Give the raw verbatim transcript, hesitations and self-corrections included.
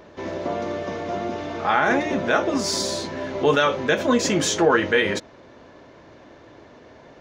I, that was, well, that definitely seems story-based.